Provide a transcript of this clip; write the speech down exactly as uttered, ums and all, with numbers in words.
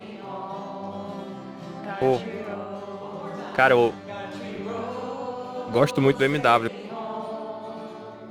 Pô, cara, eu gosto muito do M W.